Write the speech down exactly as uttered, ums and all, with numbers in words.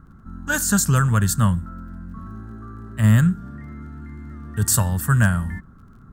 Let's just learn what is known. And that's all for now.